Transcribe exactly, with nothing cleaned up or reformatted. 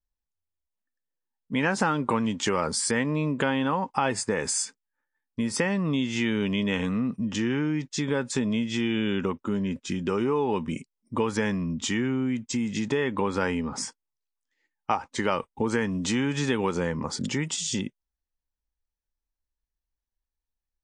皆さんこんにちは。専任会のアイスです。にせんにじゅうにねんじゅういちがつにじゅうろくにち土曜日午前じゅういちじでございます。あ、違う。午前じゅうじでございます。じゅういちじ